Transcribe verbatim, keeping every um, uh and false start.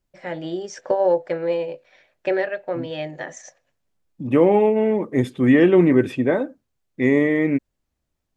Jalisco o qué me, qué me recomiendas? Yo estudié en la universidad